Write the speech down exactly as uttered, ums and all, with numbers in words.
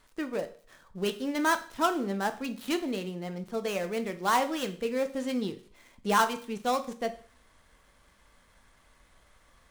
the roots, waking them up, toning them up, rejuvenating them until they are rendered lively and vigorous as in youth. The obvious result is that